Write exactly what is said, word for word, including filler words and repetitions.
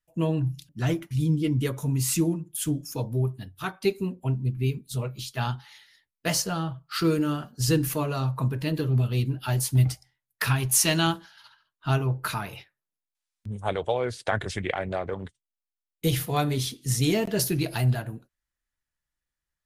Leitlinien der Kommission zu verbotenen Praktiken und mit wem soll ich da besser, schöner, sinnvoller, kompetenter darüber reden als mit Kai Zenner. Hallo Kai. Hallo Rolf, danke für die Einladung. Ich freue mich sehr, dass du die Einladung